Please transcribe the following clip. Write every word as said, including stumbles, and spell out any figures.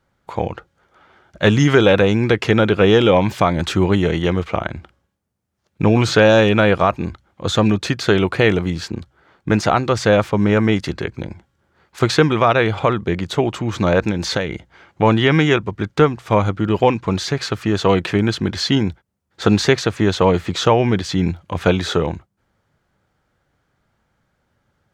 Kort. Alligevel er der ingen, der kender det reelle omfang af tyverier i hjemmeplejen. Nogle sager ender i retten, og som notitser i lokalavisen, mens andre sager får mere mediedækning. For eksempel var der i Holbæk i to tusind og atten en sag, hvor en hjemmehjælper blev dømt for at have byttet rundt på en seksogfirs-årig kvindes medicin, så den seksogfirs-årige fik sovemedicin og faldt i søvn.